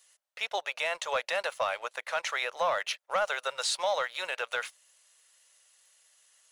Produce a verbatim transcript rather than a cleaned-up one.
People began to identify with the country at large, rather than the smaller unit of their